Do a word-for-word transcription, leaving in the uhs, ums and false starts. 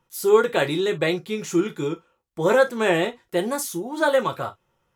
चड काडिल्लें बँकिंग शुल्क परत मेळ्ळें तेन्ना सू जालें म्हाका.